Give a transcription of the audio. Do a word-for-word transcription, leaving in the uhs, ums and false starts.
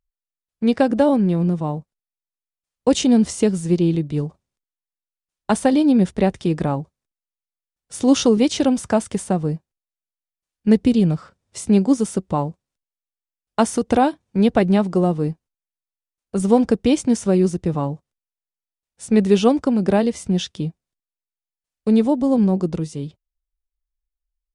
Никогда он не унывал. Очень он всех зверей любил. А с оленями в прятки играл. Слушал вечером сказки совы. На перинах в снегу засыпал. А с утра, не подняв головы, звонко песню свою запевал. С медвежонком играли в снежки. У него было много друзей.